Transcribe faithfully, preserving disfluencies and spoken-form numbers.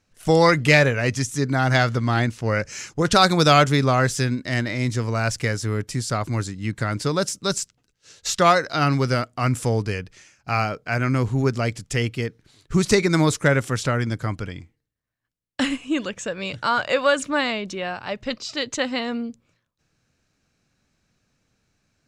Forget it. I just did not have the mind for it. We're talking with Audrey Larson and Angel Velasquez, who are two sophomores at UConn. So let's let's start on with a Unfolded. Uh, I don't know who would like to take it. Who's taking the most credit for starting the company? He looks at me. Uh, it was my idea. I pitched it to him